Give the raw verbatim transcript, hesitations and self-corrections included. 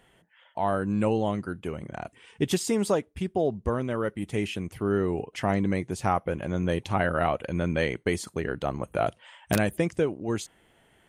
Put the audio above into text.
are no longer doing that. It just seems like people burn their reputation through trying to make this happen, and then they tire out, and then they basically are done with that. And I think that we're